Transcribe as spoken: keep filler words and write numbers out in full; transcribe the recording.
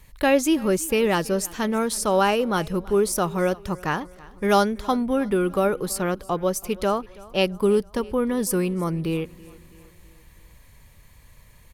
মুখাৰ্জী হৈছে ৰাজস্থানৰ ছৱাই মাধোপুৰ চহৰত থকা ৰণথম্বোৰ দুৰ্গৰ ওচৰত অৱস্থিত এক গুৰুত্বপূৰ্ণ জৈন মন্দিৰ।